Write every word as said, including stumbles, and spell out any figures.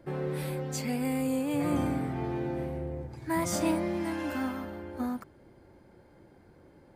제일 맛있는 거 먹어.